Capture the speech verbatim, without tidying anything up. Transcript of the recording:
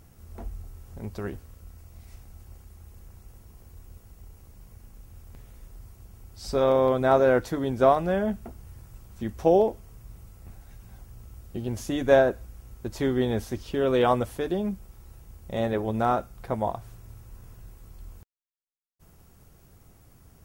and three. So now that our tubing's on there, if you pull, you can see that the tubing is securely on the fitting and it will not come off.